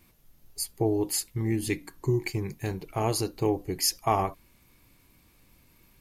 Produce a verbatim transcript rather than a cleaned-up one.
Sports, music, cooking and other topics are